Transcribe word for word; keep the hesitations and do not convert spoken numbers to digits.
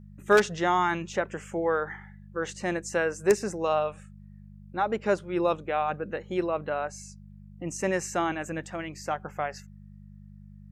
First John chapter four, verse ten, it says, "This is love, not because we loved God, but that He loved us and sent His Son as an atoning sacrifice."